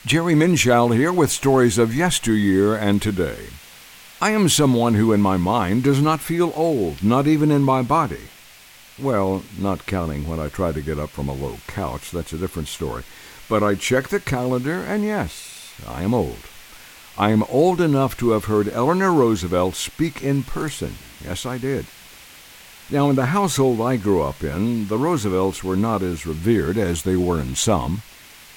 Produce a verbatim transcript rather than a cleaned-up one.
Jerry Minshall here with stories of yesteryear and today. I am someone who in my mind does not feel old, not even in my body. Well, not counting when I try to get up from a low couch, that's a different story. But I check the calendar, and yes, I am old. I am old enough to have heard Eleanor Roosevelt speak in person. Yes, I did. Now, in the household I grew up in, the Roosevelts were not as revered as they were in some.